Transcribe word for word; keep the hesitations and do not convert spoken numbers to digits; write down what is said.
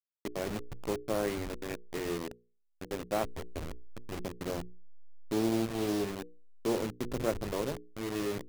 hay muchas cosas y no tienes que intentar. Por ejemplo, tú, tú, ¿en qué estás trabajando ahora? Eh,